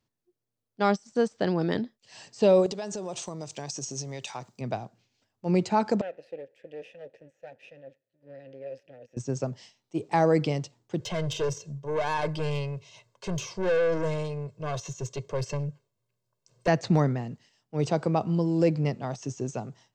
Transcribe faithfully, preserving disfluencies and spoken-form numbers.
narcissists than women? So it depends on what form of narcissism you're talking about. When we talk about the sort of traditional conception of grandiose narcissism, the arrogant, pretentious, bragging, controlling narcissistic person, that's more men. When we talk about malignant narcissism,